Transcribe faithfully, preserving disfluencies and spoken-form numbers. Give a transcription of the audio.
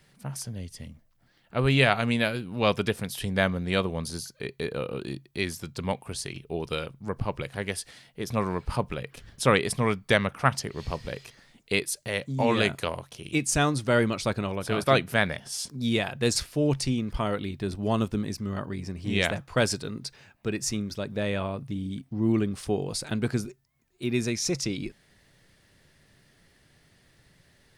Fascinating. Oh, well, yeah. I mean, uh, well, the difference between them and the other ones is uh, is the democracy or the republic. I guess it's not a republic. Sorry, it's not a democratic republic. It's an yeah. oligarchy. It sounds very much like an oligarchy. So it's like Venice. Yeah, there's fourteen pirate leaders. One of them is Murat Reis, and he yeah. is their president. But it seems like they are the ruling force. And because it is a city...